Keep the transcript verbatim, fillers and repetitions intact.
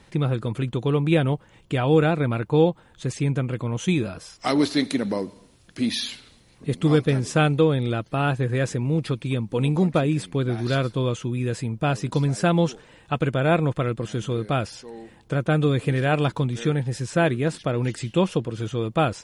víctimas del conflicto colombiano que ahora, remarcó, se sienten reconocidas. Estuve pensando en la paz desde hace mucho tiempo. Ningún país puede durar toda su vida sin paz y comenzamos a prepararnos para el proceso de paz, tratando de generar las condiciones necesarias para un exitoso proceso de paz.